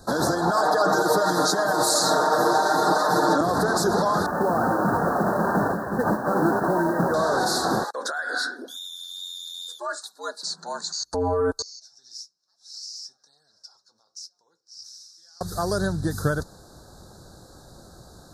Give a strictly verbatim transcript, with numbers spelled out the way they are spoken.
As they knock out the defending champs, an offensive onslaught, six hundred twenty-eight yards. Go Tigers. Sports, sports, sports, sports. They just sit there and talk about sports? Yeah, I'll, I'll let him get credit.